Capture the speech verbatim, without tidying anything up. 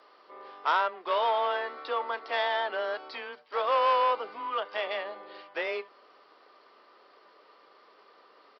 I'm going to Montana to throw the hula hand. They